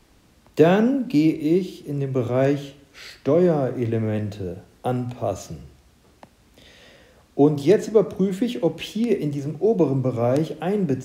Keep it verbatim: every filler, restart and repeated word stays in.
Dann gehe ich in den Bereich Steuerelemente anpassen. Und jetzt überprüfe ich, ob hier in diesem oberen Bereich Einbeziehung